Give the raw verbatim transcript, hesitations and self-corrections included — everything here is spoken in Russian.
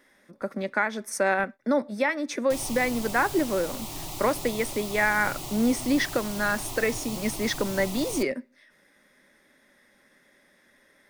как мне кажется, ну, я ничего из себя не выдавливаю, просто если я не слишком на стрессе, не слишком на бизи,